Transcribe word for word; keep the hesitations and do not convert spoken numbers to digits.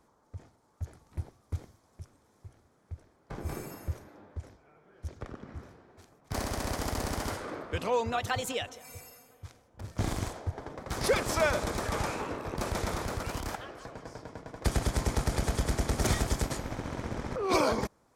Bedrohung neutralisiert. Schütze!